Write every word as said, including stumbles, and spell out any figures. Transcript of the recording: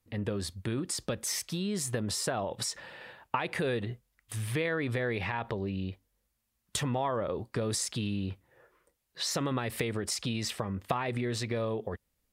and those boots, but skis themselves, I could very, very happily tomorrow go ski some of my favorite skis from five years ago or